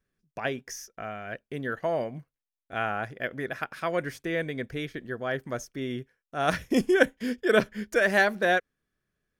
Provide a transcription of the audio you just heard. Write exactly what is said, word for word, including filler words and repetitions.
bikes uh, in your home. Uh, I mean, h- how understanding and patient your wife must be, uh, you know, to have that